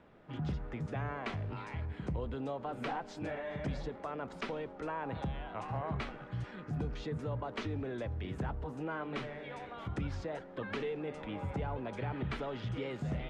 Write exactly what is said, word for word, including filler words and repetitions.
Idź tych zdań, od nowa zacznę. Piszę pana w swoje plany. Aha. Znów się zobaczymy, lepiej zapoznamy. Wpiszę, to brymy, pizdział, nagramy coś, wierzę.